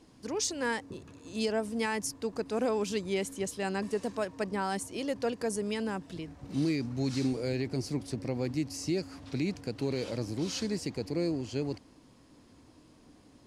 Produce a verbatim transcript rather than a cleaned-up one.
Разрушена и равнять ту, которая уже есть, если она где-то поднялась, или только замена плит? Мы будем реконструкцию проводить всех плит, которые разрушились и которые уже вот